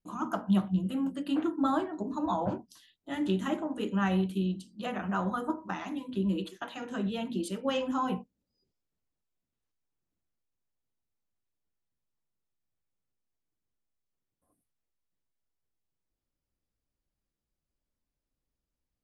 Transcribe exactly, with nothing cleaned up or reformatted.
khó cập nhật những cái, cái kiến thức mới nó cũng không ổn. Nên chị thấy công việc này thì giai đoạn đầu hơi vất vả, nhưng chị nghĩ chắc là theo thời gian chị sẽ quen thôi.